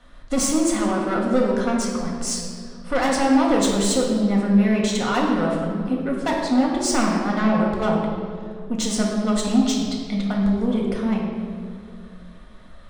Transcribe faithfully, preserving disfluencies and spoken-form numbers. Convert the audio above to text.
This is, however, of little consequence, for as our mothers were certainly never married to either of them, it reflects no design on our blood, which is of the most ancient and unpolluted kind.